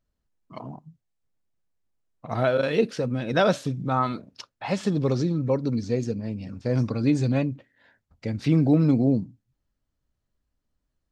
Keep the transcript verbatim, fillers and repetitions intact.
اه هيكسب ما... لا بس مع... بحس ان البرازيل برضه مش زي زمان، يعني فاهم؟ البرازيل زمان كان في نجوم نجوم.